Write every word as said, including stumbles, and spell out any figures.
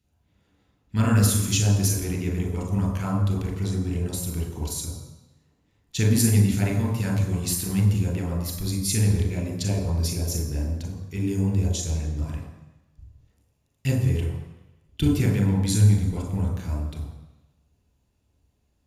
Ma non è sufficiente sapere di avere qualcuno accanto per proseguire il nostro percorso. C'è bisogno di fare i conti anche con gli strumenti che abbiamo a disposizione per galleggiare quando si alza il vento e le onde agitano il mare. È vero, tutti abbiamo bisogno di qualcuno accanto.